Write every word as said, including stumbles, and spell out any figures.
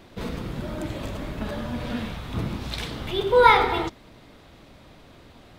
People have been